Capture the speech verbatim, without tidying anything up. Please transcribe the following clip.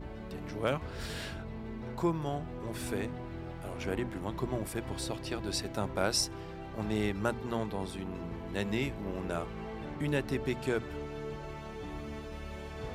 centaines de joueurs. Comment on fait, alors je vais aller plus loin, comment on fait pour sortir de cette impasse? On est maintenant dans une année où on a une A T P Cup